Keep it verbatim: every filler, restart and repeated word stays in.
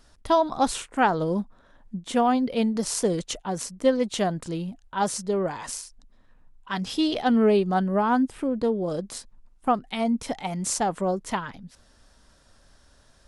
Tom Ostrello joined in the search as diligently as the rest, and he and Raymond ran through the woods from end to end several times.